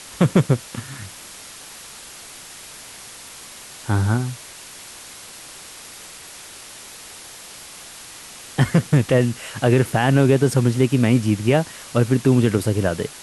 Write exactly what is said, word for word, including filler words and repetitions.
हाँ हाँ। टेन। अगर फैन हो गया तो समझ ले कि मैं ही जीत गया, और फिर तू मुझे डोसा खिला दे।